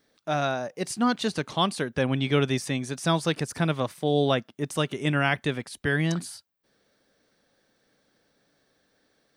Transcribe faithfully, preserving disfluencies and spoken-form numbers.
uh, it's not just a concert then when you go to these things. It sounds like it's kind of a full, like, it's like an interactive experience.